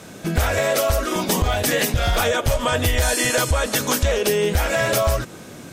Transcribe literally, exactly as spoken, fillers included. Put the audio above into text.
Kaya pomani alira panji kutere.